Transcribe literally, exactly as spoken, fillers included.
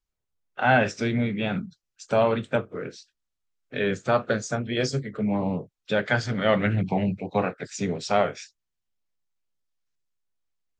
Ah, estoy muy bien. Estaba ahorita, pues, eh, estaba pensando y eso que como ya casi me voy a volver, me pongo un poco reflexivo, ¿sabes?